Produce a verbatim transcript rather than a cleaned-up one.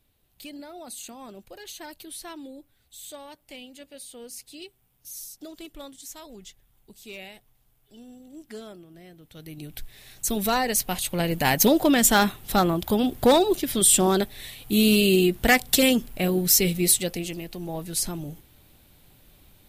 que não acionam por achar que o SAMU só atende a pessoas que não têm plano de saúde, o que é um engano, né, doutor Adenilton? São várias particularidades. Vamos começar falando como, como que funciona e para quem é o serviço de atendimento móvel SAMU.